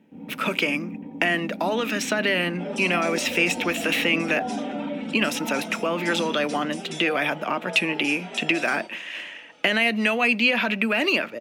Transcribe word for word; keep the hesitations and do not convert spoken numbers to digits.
cooking. And all of a sudden, you know, I was faced with the thing that, you know, since I was twelve years old, I wanted to do. I had the opportunity to do that. And I had no idea how to do any of it.